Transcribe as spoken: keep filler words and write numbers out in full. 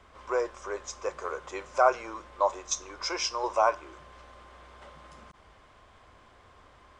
Bred for its decorative value, not its nutritional value.